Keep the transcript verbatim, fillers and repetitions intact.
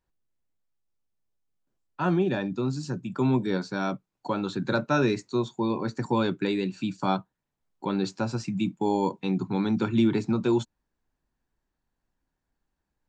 Ah, mira, entonces a ti como que, o sea, cuando se trata de estos juegos, este juego de Play del FIFA, cuando estás así tipo en tus momentos libres, ¿no te gusta?